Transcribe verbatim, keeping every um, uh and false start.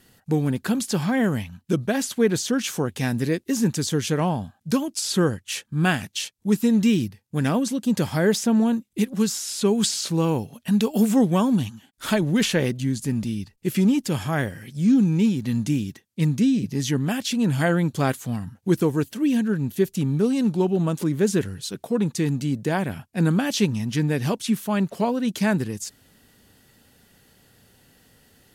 But when it comes to hiring, the best way to search for a candidate isn't to search at all. Don't search, match with Indeed. When I was looking to hire someone, it was so slow and overwhelming. I wish I had used Indeed. If you need to hire, you need Indeed. Indeed is your matching and hiring platform with over three hundred fifty million global monthly visitors, according to Indeed data, and a matching engine that helps you find quality candidates